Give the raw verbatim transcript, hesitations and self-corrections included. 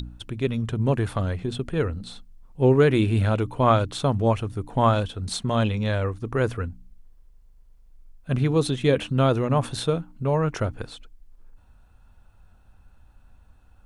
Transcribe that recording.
was beginning to modify his appearance. Already he had acquired somewhat of the quiet and smiling air of the brethren, and he was as yet neither an officer nor a Trappist.